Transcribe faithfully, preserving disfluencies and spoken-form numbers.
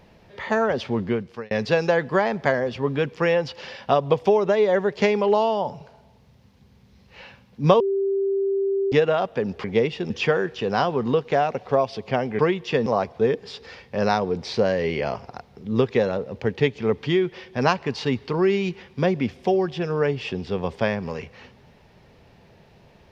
parents were good friends, and their grandparents were good friends uh, before they ever came along. Most get up in congregation church, and I would look out across the congregation preaching like this, and I would say, uh, look at a, a particular pew, and I could see three, maybe four generations of a family